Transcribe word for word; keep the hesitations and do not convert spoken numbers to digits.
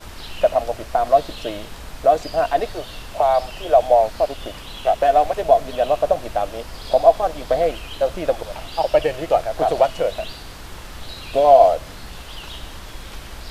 กระทำความผิดตามร้อยสิบสี่ร้อยสิบห้าอันนี้คือความที่เรามองข้อเท็จจริงแต่เราไม่ได้บอกยืนยันว่าเขาต้องผิดตามนี้ผมเอาข้อจริงไปให้เจ้าที่ตำรวจเอาประเด็นนี้ก่อนครับคุณสุวัฒน์เชิญครับก็